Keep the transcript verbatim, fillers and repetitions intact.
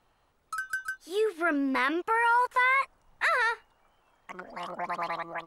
You remember all that? Uh-huh.